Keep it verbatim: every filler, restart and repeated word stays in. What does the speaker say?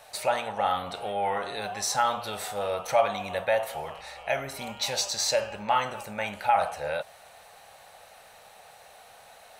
flying around, or uh, the sound of uh, traveling in a Bedford, everything just to set the mind of the main character.